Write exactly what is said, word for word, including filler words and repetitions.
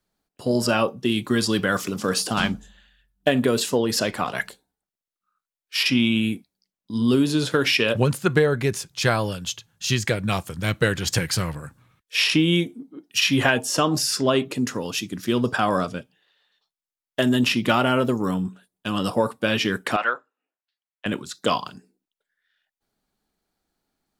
pulls out the grizzly bear for the first time and goes fully psychotic. She loses her shit. Once the bear gets challenged, she's got nothing. That bear just takes over. She she had some slight control. She could feel the power of it. And then she got out of the room, and when the Hork-Bajir cut her, and it was gone.